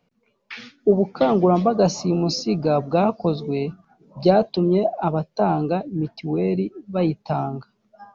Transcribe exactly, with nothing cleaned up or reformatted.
ubukangurambaga simusiga bwakozwe byatumye abatanga mitiweli bayitanga